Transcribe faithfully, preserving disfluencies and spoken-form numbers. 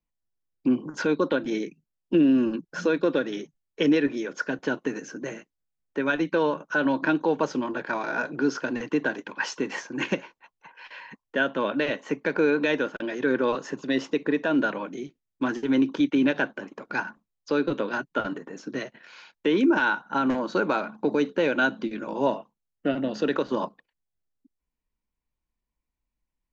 うん、そういうことに、うん、そういうことにエネルギーを使っちゃってですね。で、割とあの観光バスの中はグースが寝てたりとかしてですね。で、あとはね、せっかくガイドさんがいろいろ説明してくれたんだろうに、真面目に聞いていなかったりとか、そういうことがあったんでですね。で、今、あの、そういえばここ行ったよなっていうのを、あの、それこそ